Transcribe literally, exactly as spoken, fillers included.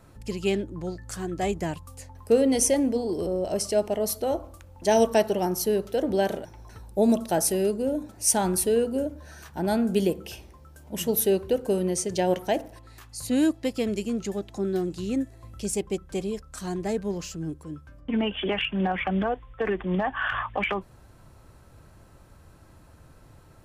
кирген бул кандай дарт? Көбүнесе бул остеопороздо жабыркай турган сөөгдөр булар омуртка сөөгү, сан сөөгү, анан билек. Ушул сөөгдөр көбүнесе жабыркайт. Сөök бекемдигин жоготкондон кийин кесепеттери кандай болушу мүмкүн? жыйырма эки жашымда ошондо төрөдүм да, ошол